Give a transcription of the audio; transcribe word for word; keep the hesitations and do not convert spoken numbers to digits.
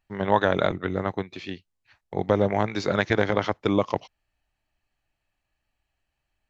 من وجع القلب اللي انا كنت فيه. وبلا مهندس انا كده كده خدت اللقب.